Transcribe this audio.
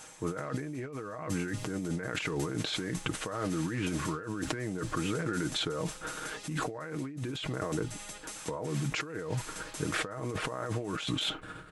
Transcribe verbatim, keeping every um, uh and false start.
without any other object than the natural instinct to find the reason for everything that presented itself, he quietly dismounted, followed the trail, and found the five horses.